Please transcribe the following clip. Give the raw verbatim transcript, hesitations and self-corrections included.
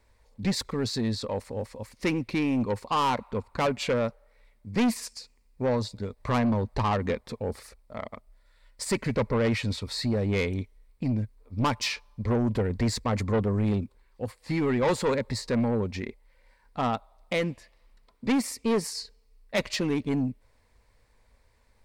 discourses, of, of, of thinking, of art, of culture. This was the primal target of uh, secret operations of C I A in much broader, this much broader realm of theory, also epistemology. Uh, and this is actually in